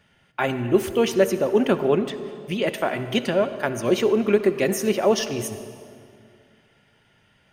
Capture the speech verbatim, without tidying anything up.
Ein luftdurchlässiger Untergrund, wie etwa ein Gitter, kann solche Unglücke gänzlich ausschließen.